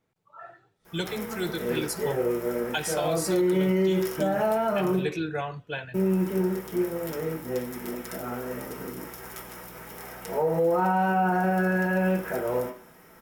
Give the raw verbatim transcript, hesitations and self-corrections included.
Looking through the telescope, I saw a circle of deep blue and a little round planet. Oh, I